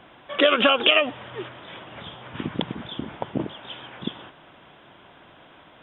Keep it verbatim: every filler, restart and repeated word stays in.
Get him, Charles, get him!